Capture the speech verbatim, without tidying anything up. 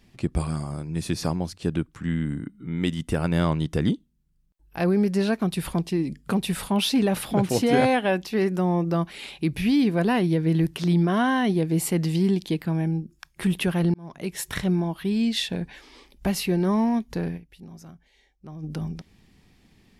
qui n'est pas nécessairement ce qu'il y a de plus méditerranéen en Italie. Ah oui, mais déjà, quand tu, franchi, quand tu franchis la frontière, la frontière. tu es dans, dans... Et puis, voilà, il y avait le climat, il y avait cette ville qui est quand même culturellement extrêmement riche, passionnante, et puis dans un... Dans, dans,